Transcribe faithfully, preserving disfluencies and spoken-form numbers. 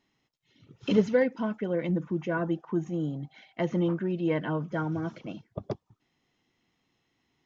It is very popular in the Punjabi cuisine as an ingredient of dal makhani.